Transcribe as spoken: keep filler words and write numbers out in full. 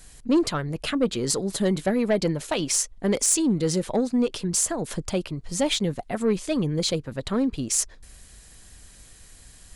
Meantime, the cabbages all turned very red in the face, and it seemed as if Old Nick himself had taken possession of everything in the shape of a timepiece.